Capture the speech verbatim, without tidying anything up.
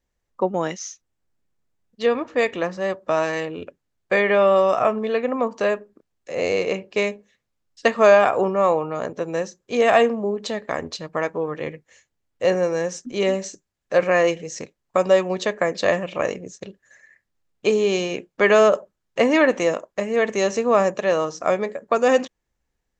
¿Cómo es? Yo me fui a clase de pádel, pero a mí lo que no me gusta eh, es que se juega uno a uno, ¿entendés? Y hay mucha cancha para cubrir, ¿entendés? Y es re difícil. Cuando hay mucha cancha es re difícil. Y, pero es divertido, es divertido si juegas entre dos. A mí me, ca- cuando es entre